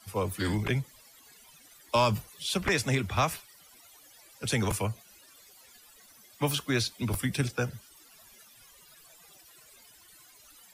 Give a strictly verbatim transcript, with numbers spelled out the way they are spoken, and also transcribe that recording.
for at flyve, ikke? Og så blev jeg sådan helt paf. Jeg tænker, hvorfor? Hvorfor skulle jeg sætte den på flytilstand?